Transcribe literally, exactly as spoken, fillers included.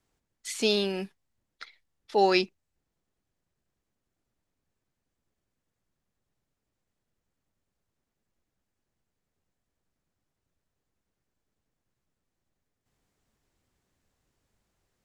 Sim, foi.